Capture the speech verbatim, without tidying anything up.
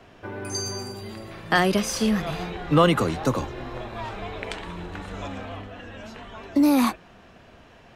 愛らしいわね。何か言ったか？ねえ、